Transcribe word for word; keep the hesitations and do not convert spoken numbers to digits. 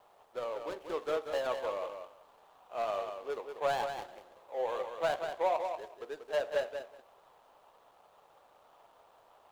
the windshield does have a, a little crack or a crack across it, but it has that